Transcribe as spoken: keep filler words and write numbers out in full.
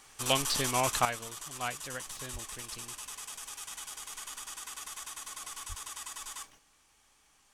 long-term archival, unlike direct thermal printing.